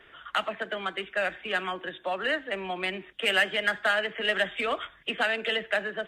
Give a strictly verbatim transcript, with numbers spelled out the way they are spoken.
Ha passat el mateix que a Garcia amb altres pobles, en moments que la gent està de celebració i saben que les cases